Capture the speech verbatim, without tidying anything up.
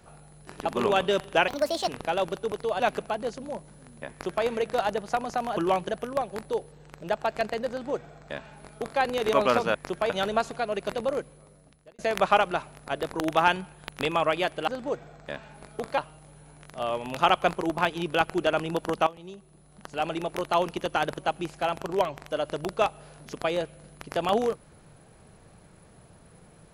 Perlu ada direct negotiation kalau betul-betul adalah kepada semua. Yeah. Supaya mereka ada bersama-sama peluang ada peluang untuk mendapatkan tender tersebut. Yeah. Bukannya dia langsung supaya yang dimasukkan oleh Kota Berut. Jadi saya berharaplah ada perubahan, memang rakyat telah tersebut. Yeah. Bukan uh, mengharapkan perubahan ini berlaku dalam lima puluh tahun ini. Selama lima puluh tahun kita tak ada, tetapi sekarang peluang telah terbuka supaya kita mahu